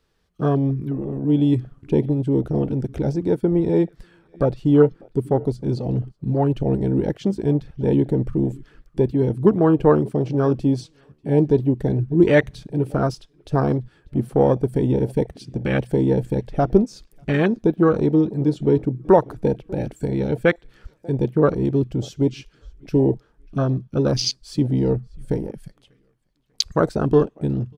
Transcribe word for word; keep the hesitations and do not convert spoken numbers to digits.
um, really taken into account in the classic F M E A. But here the focus is on monitoring and reactions, and there you can prove that you have good monitoring functionalities and that you can react in a fast time before the failure effect, the bad failure effect happens, and that you are able in this way to block that bad failure effect, and that you are able to switch to um, a less severe failure effect. For example, in